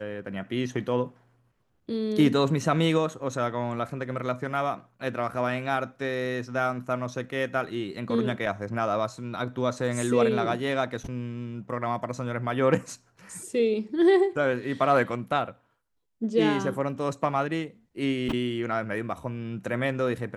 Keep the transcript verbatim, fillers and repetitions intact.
eh, tenía piso y todo. Y Mm, todos mis amigos, o sea, con la gente que me relacionaba, eh, trabajaba en artes, danza, no sé qué, tal. Y en Coruña, mm, ¿qué haces? Nada, vas, actúas en el lugar en La sí, Gallega, que es un programa para señores mayores, sí. ¿sabes? Y para de contar. Y se Ya. fueron todos para Madrid y una vez me dio un bajón tremendo, dije,